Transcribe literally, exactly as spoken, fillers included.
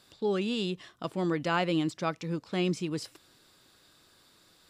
employee, a former diving instructor who claims he was